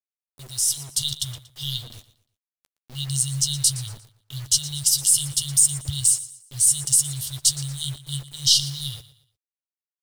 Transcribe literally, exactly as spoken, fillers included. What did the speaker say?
with a sweet-little hand. Ladies and gentlemen, until next week, same time, same place, I thank you for tuning in in Asian Air.